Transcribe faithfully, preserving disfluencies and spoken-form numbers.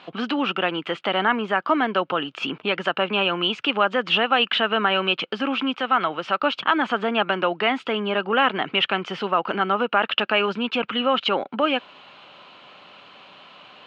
wzdłuż granicy z terenami za komendą policji. Jak zapewniają miejskie władze, drzewa i krzewy mają mieć zróżnicowaną wysokość, a nasadzenia będą gęste i nieregularne. Mieszkańcy Suwałk na nowy park czekają z niecierpliwością, bo jak